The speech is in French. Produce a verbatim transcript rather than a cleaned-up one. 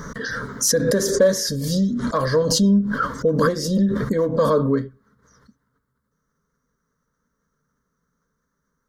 Cette espèce vit Argentine, au Brésil et au Paraguay.